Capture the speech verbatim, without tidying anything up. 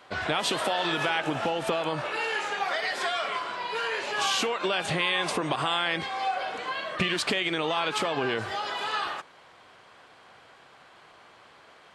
Now she'll fall to the back with both of them. Short left hands from behind. Peters Kagan in a lot of trouble here.